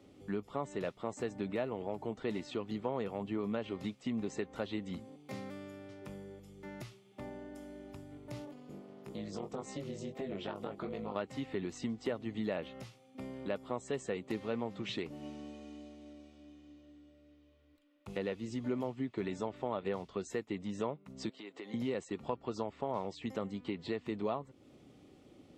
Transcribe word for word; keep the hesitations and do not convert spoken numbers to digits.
Le prince et la princesse de Galles ont rencontré les survivants et rendu hommage aux victimes de cette tragédie. Ils ont ainsi visité le jardin commémoratif et le cimetière du village. La princesse a été vraiment touchée. Elle a visiblement vu que les enfants avaient entre sept et dix ans, ce qui était lié à ses propres enfants, a ensuite indiqué Jeff Edwards.